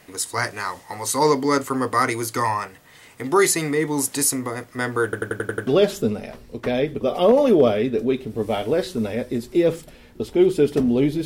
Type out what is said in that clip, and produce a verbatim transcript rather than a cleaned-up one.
He was flat now. Almost all the blood from her body was gone. Embracing Mabel's dismembered... Less than that, okay? But the only way that we can provide less than that is if the school system loses